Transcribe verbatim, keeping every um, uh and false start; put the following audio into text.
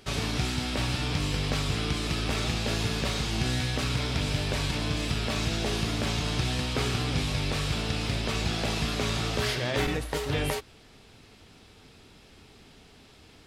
Шейлес